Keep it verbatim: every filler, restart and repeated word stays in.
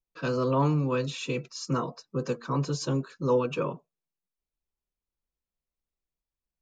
It has a long wedge-shaped snout with a countersunk lower jaw.